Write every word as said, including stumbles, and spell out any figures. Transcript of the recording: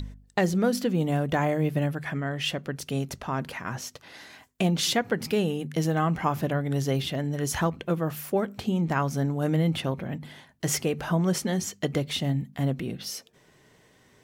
As most of you know, Diary of an Overcomer is Shepherd's Gate's podcast. And Shepherd's Gate is a nonprofit organization that has helped over fourteen thousand women and children escape homelessness, addiction, and abuse.